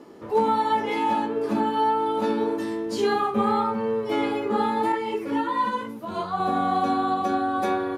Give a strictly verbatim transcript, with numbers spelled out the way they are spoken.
Qua đêm thâu chờ mong ngày mai khát vọng.